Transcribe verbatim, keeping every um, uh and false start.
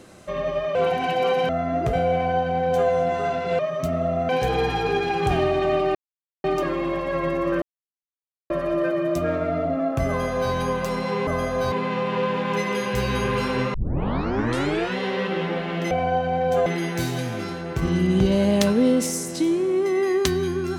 The air is still